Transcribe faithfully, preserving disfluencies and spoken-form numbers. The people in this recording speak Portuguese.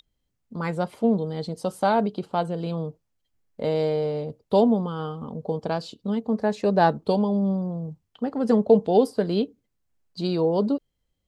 mais a fundo, né? A gente só sabe que faz ali um, eh, toma uma, um contraste, não é contraste iodado, toma um, como é que eu vou dizer, um composto ali de iodo